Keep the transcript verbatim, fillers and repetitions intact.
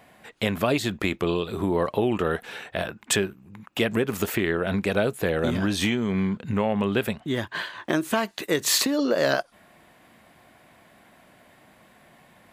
invited people who are older uh, to get rid of the fear and get out there and yeah. resume normal living. Yeah. In fact, it's still... Uh